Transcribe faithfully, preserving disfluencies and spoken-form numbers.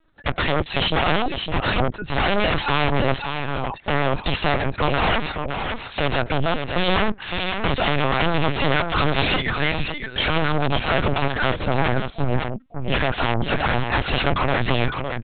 Er trennt sich nicht, er trennt seine Erfahrungen, ich sage es Gott auf, selber Bewusstsein und eine Weise sehr anfällig. Schon haben wir die Folge von Kreis ihre Erfahrungen zu teilen. Herzlich willkommen, sehr.